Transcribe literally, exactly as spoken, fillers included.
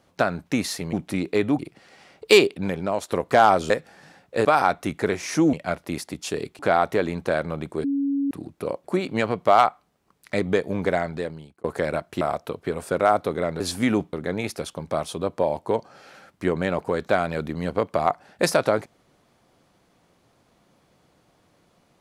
tantissimi tutti educati e nel nostro caso educati, cresciuti artisti cechi, educati all'interno di questo istituto. Qui mio papà ebbe un grande amico che era Piero, Piero Ferrato, grande sviluppo organista, scomparso da poco, più o meno coetaneo di mio papà, è stato anche